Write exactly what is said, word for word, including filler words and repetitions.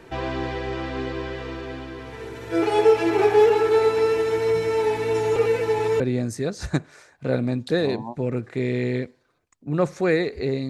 Experiencias realmente, no. Porque uno fue en